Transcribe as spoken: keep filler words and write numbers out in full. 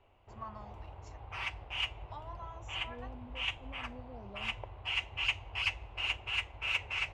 Uzman olduğu için. Ondan sonra